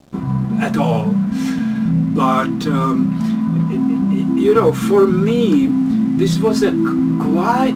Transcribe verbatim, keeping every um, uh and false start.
at all. But um, you know, for me, this was a quite